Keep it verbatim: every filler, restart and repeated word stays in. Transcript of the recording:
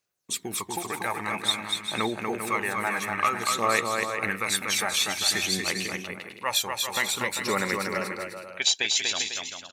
for corporate governance and all portfolio management oversight and investment strategy decision making. Russell, thanks a lot for joining me today. Good to speak to you.